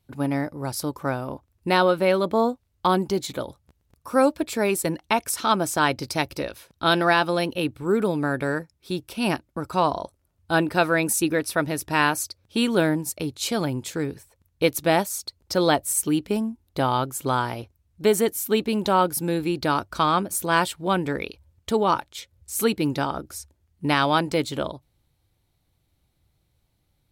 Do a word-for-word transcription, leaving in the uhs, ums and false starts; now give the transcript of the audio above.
winner Russell Crowe. Now available on digital. Crowe portrays an ex-homicide detective, unraveling a brutal murder he can't recall. Uncovering secrets from his past, he learns a chilling truth. It's best to let sleeping dogs lie. Visit sleepingdogsmovie.com slash Wondery to watch Sleeping Dogs, now on digital.